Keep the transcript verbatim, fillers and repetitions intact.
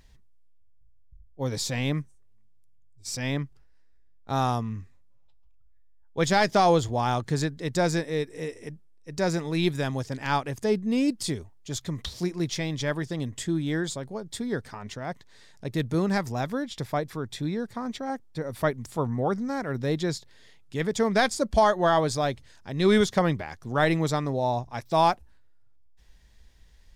or the same, the same, um, which I thought was wild because it, it doesn't it, it it doesn't leave them with an out if they need to just completely change everything in two years. Like what two year contract? Like did Boone have leverage to fight for a two year contract to fight for more than that, or did they just give it to him? That's the part where I was like, I knew he was coming back. The writing was on the wall. I thought.